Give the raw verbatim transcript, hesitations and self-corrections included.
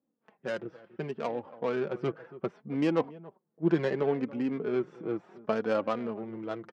Ja, das finde ich auch voll. Also, was mir noch gut in Erinnerung geblieben ist, ist bei der Wanderung im Landkreis